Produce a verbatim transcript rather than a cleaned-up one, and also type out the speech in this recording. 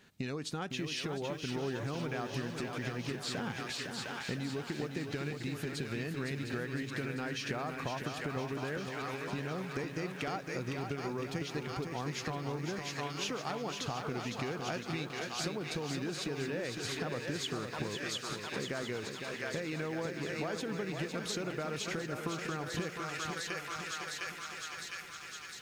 You know, it's not just show up and roll your helmet out there and think you're going to get sacks. And you look at what they've done at defensive end. Randy Gregory's done a nice job. Crawford's been over there. You know, they, they've got a little bit of a rotation. They can put Armstrong over there. Sure, I want Taco to be good. I mean, someone told me this the other day. How about this for a quote? The guy goes, hey, you know what? Why is everybody getting upset about us trading a first-round pick?